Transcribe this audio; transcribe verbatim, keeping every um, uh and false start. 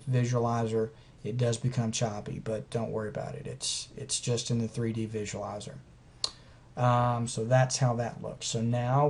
visualizer, it does become choppy, but don't worry about it. It's it's just in the three D visualizer. Um, so that's how that looks. So now